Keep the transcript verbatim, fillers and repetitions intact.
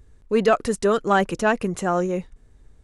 We doctors don't like it, I can tell you.